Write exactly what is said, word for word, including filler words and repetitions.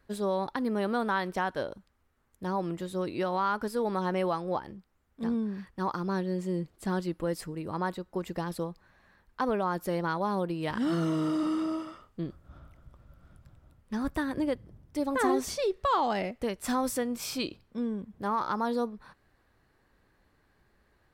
就说啊，你们有没有拿人家的？然后我们就说有啊，可是我们还没玩完。嗯，然后阿嬷真的是超级不会处理，我阿嬷就过去跟他说：“啊，不偌济嘛，我给你啊。”嗯，然后大那个对方超气爆哎、欸，对，超生气。嗯，然后阿嬷就说：“